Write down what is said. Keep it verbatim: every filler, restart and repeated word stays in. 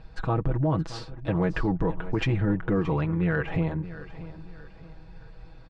got up at once and went to a brook which he heard gurgling near at hand.